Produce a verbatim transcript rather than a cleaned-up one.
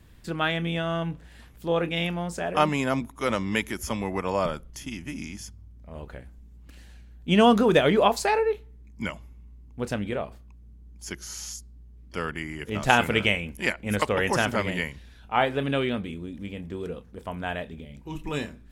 the Miami um Florida game on Saturday? I mean, I'm gonna make it somewhere with a lot of T Vs. Oh, okay. You know, I'm good with that. Are you off Saturday? No. What time do you get off? Six thirty. In time for the game. Yeah. In a story. In time for the game. All right, let me know where you're gonna be. We we can do it up if I'm not at the game. Who's playing?